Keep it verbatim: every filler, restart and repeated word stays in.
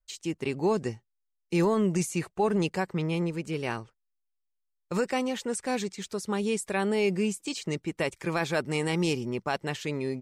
почти три года, и он до сих пор никак меня не выделял. Вы, конечно, скажете, что с моей стороны эгоистично питать кровожадные намерения по отношению